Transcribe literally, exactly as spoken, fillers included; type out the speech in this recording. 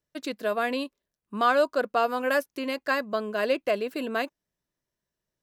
चित्रवाणी, माळो करपावांगडाच तिणें कांय बंगाली टेलिफिल्मांय